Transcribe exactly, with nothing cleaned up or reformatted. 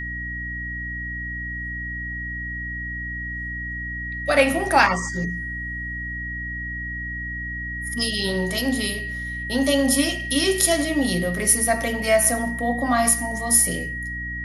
Porém com classe. Sim, entendi. Entendi e te admiro. Eu preciso aprender a ser um pouco mais como você.